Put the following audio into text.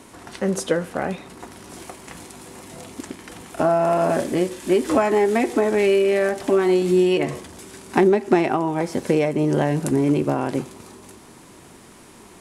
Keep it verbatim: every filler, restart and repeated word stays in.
and stir fry. Uh, this, this one I make maybe uh, twenty years. I make my own recipe. I didn't learn from anybody.